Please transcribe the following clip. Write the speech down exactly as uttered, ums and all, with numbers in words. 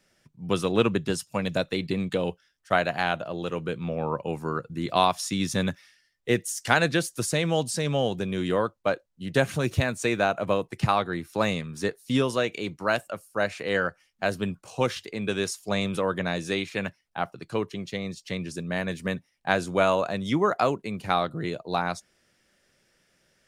was a little bit disappointed that they didn't go try to add a little bit more over the offseason. It's kind of just the same old, same old in New York, but you definitely can't say that about the Calgary Flames. It feels like a breath of fresh air has been pushed into this Flames organization after the coaching change, changes in management as well. And you were out in Calgary last